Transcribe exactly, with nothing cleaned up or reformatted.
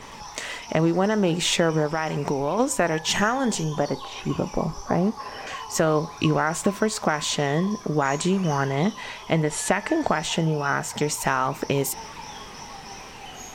And we want to make sure we're writing goals that are challenging but achievable, right? So you ask the first question, why do you want it? And the second question you ask yourself is,